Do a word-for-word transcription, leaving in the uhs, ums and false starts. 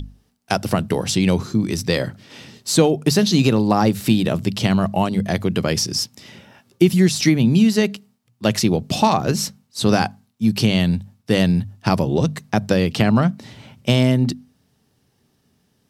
at the front door, so you know who is there. So essentially you get a live feed of the camera on your Echo devices. If you're streaming music, Lexi will pause so that you can then have a look at the camera. And